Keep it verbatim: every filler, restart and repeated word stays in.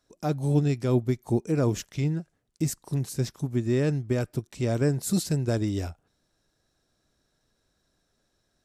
Agurne Gaubeko Erauskin, hizkuntza eskubideen behatokiaren zuzendaria.